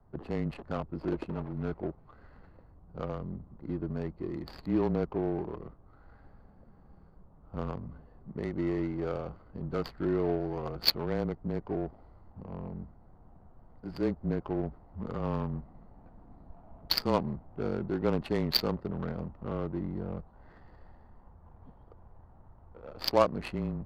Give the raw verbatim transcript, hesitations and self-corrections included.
a change composition of the nickel, um, either make a steel nickel or um, maybe a uh, industrial uh, ceramic nickel, um, zinc nickel, um, something. Uh, they're going to change something around. Uh, the uh, slot machine